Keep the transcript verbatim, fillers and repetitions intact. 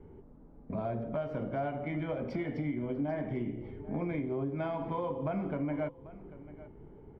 भाजपा सरकार की जो अच्छी अच्छी योजनाएं थी उन योजनाओं को बंद करने का